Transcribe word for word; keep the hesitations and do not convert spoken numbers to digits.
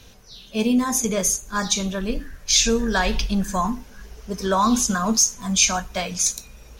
Erinaceids are generally shrew-like in form, with long snouts and short tails.